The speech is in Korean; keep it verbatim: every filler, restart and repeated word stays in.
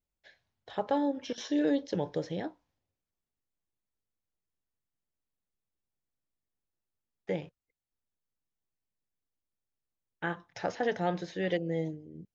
다다음 주 수요일쯤 어떠세요? 네. 아, 자, 사실 다음 주 수요일에는